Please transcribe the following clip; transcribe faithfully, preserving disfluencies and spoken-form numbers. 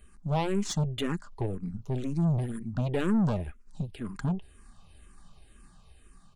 Why should Jack Gordon, the leading man, be down there? He countered.